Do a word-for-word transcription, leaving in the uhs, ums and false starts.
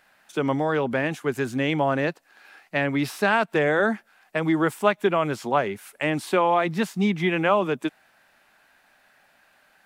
a memorial bench with his name on it. And we sat there and we reflected on his life. And so I just need you to know that this